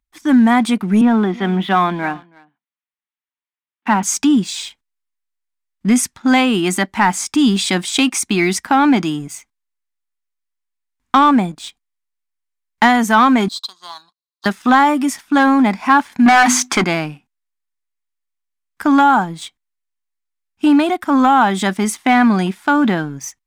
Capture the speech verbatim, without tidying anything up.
The magic realism genre. Pastiche. This play is a pastiche of Shakespeare's comedies. Homage. As homage to them, the flag is flown at half-mast today. Collage. He made a collage of his family photos.